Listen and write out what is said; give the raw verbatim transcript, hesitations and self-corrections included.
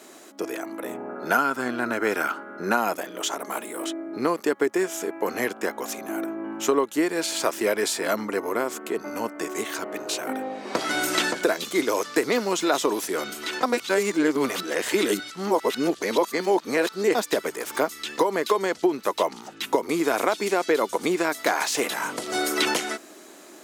de hambre. Nada en la nevera, nada en los armarios. No te apetece ponerte a cocinar. Solo quieres saciar ese hambre voraz que no te deja pensar. Tranquilo, tenemos la solución. Haz te apetezca. come come punto com. Comida rápida, pero comida casera.